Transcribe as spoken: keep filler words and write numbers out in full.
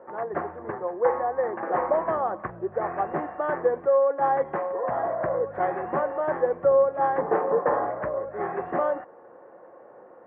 Now listen to me now, where your legs are, come on. The Japanese man, them don't like. Chinese man, man, them don't like.